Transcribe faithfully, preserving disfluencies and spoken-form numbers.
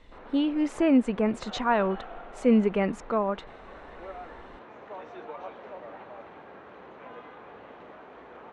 He who sins against a child sins against God.